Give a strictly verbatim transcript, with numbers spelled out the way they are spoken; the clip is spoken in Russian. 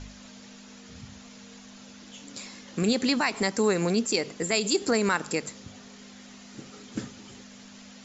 Мне плевать на твой иммунитет. Зайди в Play Market.